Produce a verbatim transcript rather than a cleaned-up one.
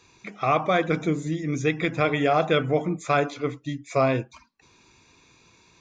Arbeitete sie im Sekretariat der Wochenzeitschrift Die Zeit.